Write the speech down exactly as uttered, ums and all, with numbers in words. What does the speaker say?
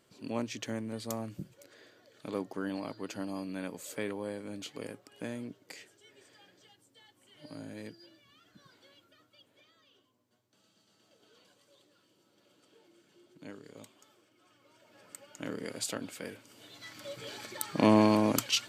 once you turn this on, a little green light will turn on, and then it will fade away eventually, I think. Wait. There we go. There we go. It's starting to fade. Uh,